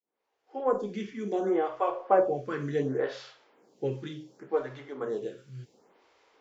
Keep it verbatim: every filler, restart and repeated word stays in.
Who want to give you money? Uh, five point five million U S for free? People that give you money like that.